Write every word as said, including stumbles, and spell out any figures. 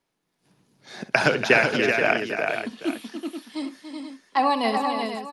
Oh, Jack, Jack, Jack, Jack, Jack. I want to.